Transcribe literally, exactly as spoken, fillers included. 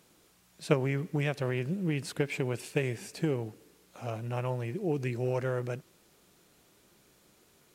So we, we have to read, read Scripture with faith too, uh, not only the order, but